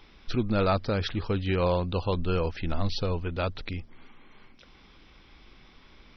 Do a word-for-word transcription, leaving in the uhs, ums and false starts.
trudne lata, jeśli chodzi o dochody, o finanse, o wydatki.